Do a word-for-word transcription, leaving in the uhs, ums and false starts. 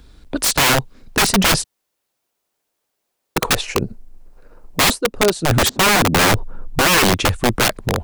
But still, they suggest the question, was the person who signed the will really Geoffrey Blackmore?